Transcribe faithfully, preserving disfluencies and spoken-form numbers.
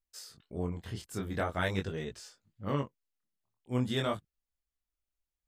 und kriegt sie wieder reingedreht. Ja? Und je nach